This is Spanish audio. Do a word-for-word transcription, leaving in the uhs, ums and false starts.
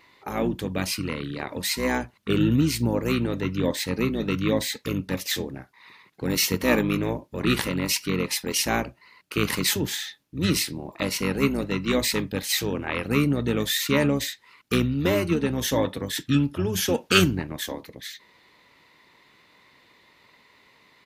Autobasileia, o sea, el mismo reino de Dios, el reino de Dios en persona. Con este término, Orígenes quiere expresar que Jesús mismo es el reino de Dios en persona, el reino de los cielos en medio de nosotros, incluso en nosotros.